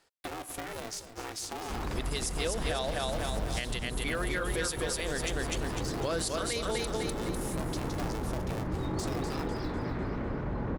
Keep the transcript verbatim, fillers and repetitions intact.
with his ill health and inferior physical energy, was unable to